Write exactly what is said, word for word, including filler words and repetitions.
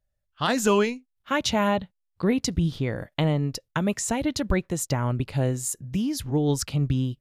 Hi, Zoe. Hi, Chad. Great to be here, and I'm excited to break this down because these rules can be